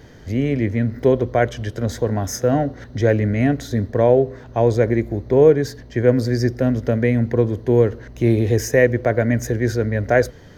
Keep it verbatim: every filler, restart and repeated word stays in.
Ele vindo toda parte de transformação de alimentos em prol aos agricultores. Tivemos visitando também um produtor que recebe pagamento de serviços ambientais.